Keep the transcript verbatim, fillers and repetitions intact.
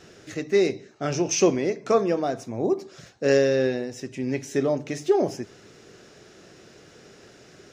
Traiter un jour chômé comme Yom HaAtzmaut, euh, c'est une excellente question. C'est